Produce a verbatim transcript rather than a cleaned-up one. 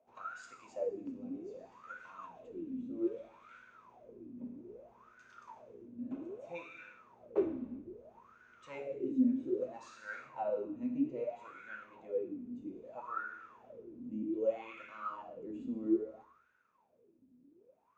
sticky side makes a lot easier uh, to use your sword. Tape. Tape is absolutely necessary. Uh, packing tape is what you're going to be doing to cover the blade on your sword.